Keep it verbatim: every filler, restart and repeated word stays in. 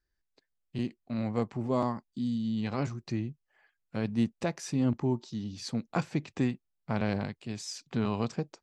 Et on va pouvoir y rajouter euh, des taxes et impôts qui sont affectés à la caisse de retraite.